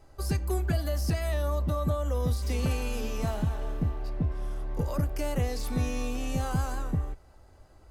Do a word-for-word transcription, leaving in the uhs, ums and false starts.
Se cumple el deseo todos los días, porque eres mía.